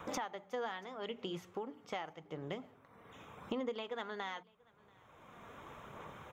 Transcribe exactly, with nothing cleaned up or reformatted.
ചതച്ചതാണ് ഒരു ടീസ്പൂൺ ചേർത്തിട്ടുണ്ട്. ഇനി ഇതിലേക്ക് നമ്മൾ